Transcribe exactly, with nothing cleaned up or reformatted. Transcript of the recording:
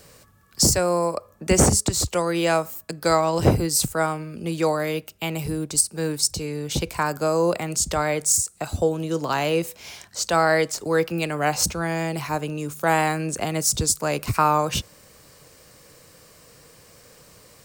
So this is the story of a girl who's from New York and who just moves to Chicago and starts a whole new life, starts working in a restaurant, having new friends, and it's just like how she